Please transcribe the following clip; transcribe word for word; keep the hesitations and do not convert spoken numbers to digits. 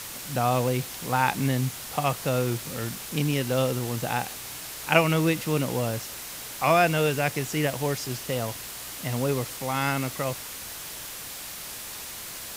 Dolly, Lightning, Paco, or any of the other ones. I, I don't know which one it was. All I know is I could see that horse's tail, and we were flying across